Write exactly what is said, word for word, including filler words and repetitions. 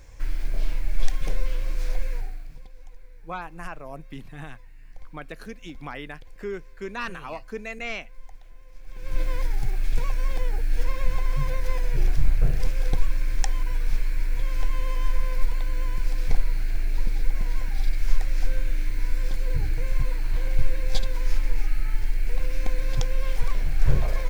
ว่าหน้าร้อนปีหน้ามันจะขึ้นอีกไหมนะคือคือหน้าหนาวอ่ะขึ้นแน่